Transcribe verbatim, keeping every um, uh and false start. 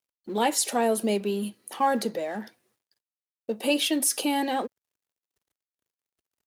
Life's trials may be hard to bear, but patience can out